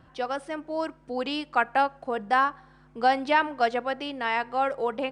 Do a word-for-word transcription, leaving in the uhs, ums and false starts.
जगतसिंहपुर, पुरी, कटक, खोर्धा, गंजाम, गजपति, नयागढ़ और